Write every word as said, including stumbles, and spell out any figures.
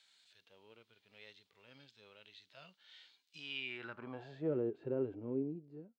fet a veure perquè no hi hagi problemes d'horaris i tal. I la primera sessió serà a les nou i mitja